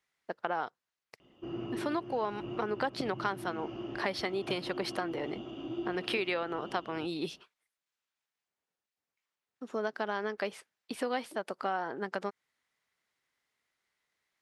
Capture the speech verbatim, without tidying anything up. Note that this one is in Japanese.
だから、その子はあのガチの監査の会社に転職したんだよね。あの給料の多分いい。そうだからなんかい忙しさとかなんかど